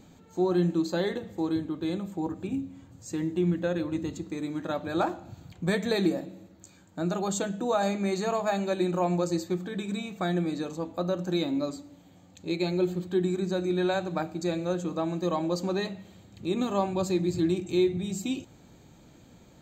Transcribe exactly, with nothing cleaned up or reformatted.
Four into side four into ten forty centimetre एवढी त्याची perimeter आपल्याला भेटलेली आहे. नंतर क्वेश्चन टू आहे measure of angle in rhombus is fifty degree find measures of other three angles. एक angle fifty डिग्रीचा दिलेला आहे तर बाकीचे अँगल शोधा म्हणते रॉम्बसमध्ये. इन रॉम्बस एबीसीडी एबीसी